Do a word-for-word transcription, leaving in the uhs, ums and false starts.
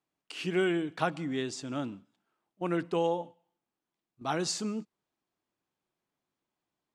길을 가기 위해서는 오늘 또 말씀